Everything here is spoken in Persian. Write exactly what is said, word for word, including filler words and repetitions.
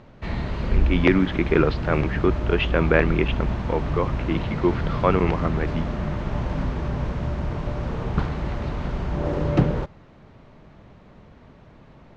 اینکه یه روز که کلاس تموم شد داشتم برمیگشتم خوابگاه که یکی گفت خانم محمدی.